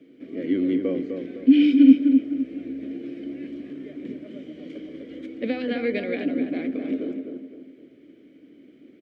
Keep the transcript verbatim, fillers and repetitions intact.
Yeah, you and me both. If I was ever going to run, I'd run back.